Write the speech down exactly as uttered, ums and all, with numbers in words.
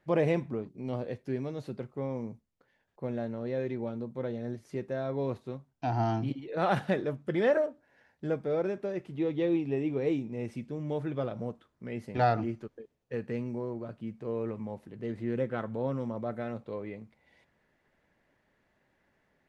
Por ejemplo, nos, estuvimos nosotros con, con la novia averiguando por allá en el siete de agosto Ajá. y ah, lo primero, lo peor de todo es que yo llego y le digo, hey, necesito un muffler para la moto. Me dicen, Claro. listo, te, te tengo aquí todos los mufflers, de fibra de carbono, más bacanos, todo bien.